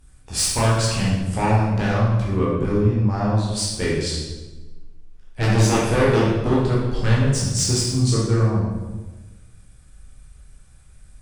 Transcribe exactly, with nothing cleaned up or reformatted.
The sparks came falling down through a billion miles of space, and as they fell, they built up planets and systems of their own.